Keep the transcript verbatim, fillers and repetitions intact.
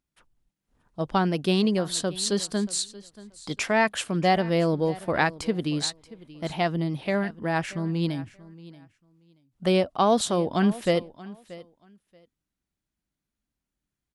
upon the gaining of subsistence detracts from that available for activities that have an inherent rational meaning. They also unfit